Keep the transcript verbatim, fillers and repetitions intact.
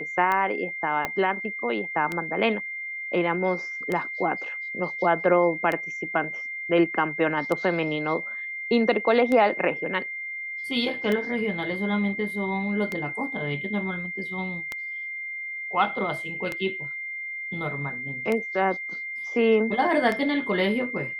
Cesar, y estaba Atlántico y estaba Magdalena. Éramos las cuatro, los cuatro participantes del campeonato femenino intercolegial regional. Sí, es que los regionales solamente son los de la costa, de hecho normalmente son cuatro a cinco equipos, normalmente. Exacto, sí. La verdad que en el colegio, pues,